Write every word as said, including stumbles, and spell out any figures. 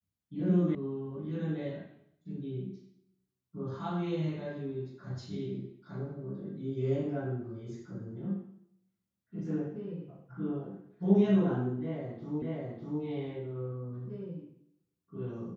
여름에, 그 여름에 저기 그 하위에 해가지고 같이 가는 거죠. 이 여행 가는 거 있었거든요. 그래서 네, 그 동해로 갔는데, 동해, 동해 그, 네, 그